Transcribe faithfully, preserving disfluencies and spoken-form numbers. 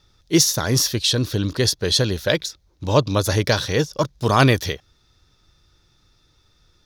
اس science fiction film کے special effects بہت مضحکہ خیز اور پرانے تھے۔